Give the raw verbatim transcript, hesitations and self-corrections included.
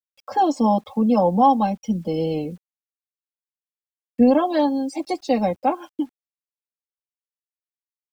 테크여서 돈이 어마어마할 텐데. 그러면 셋째 주에 갈까?